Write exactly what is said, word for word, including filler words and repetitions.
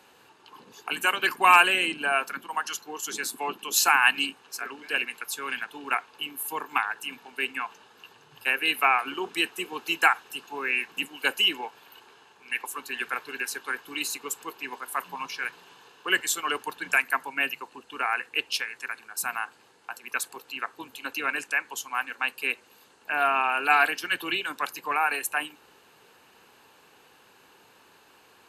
all'interno del quale il trentuno maggio scorso si è svolto Sani, Salute, Alimentazione, Natura, Informati, un convegno che aveva l'obiettivo didattico e divulgativo nei confronti degli operatori del settore turistico-sportivo per far conoscere quelle che sono le opportunità in campo medico, culturale, eccetera, di una sana attività sportiva continuativa nel tempo. Sono anni ormai che uh, la Regione Torino in particolare sta in